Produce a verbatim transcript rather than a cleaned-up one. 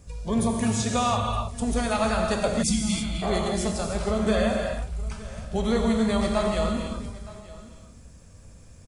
문석균 씨가 총선에 나가지 않겠다, 그 지지로 얘기를 했었잖아요. 그런데 보도되고 있는 내용에 따르면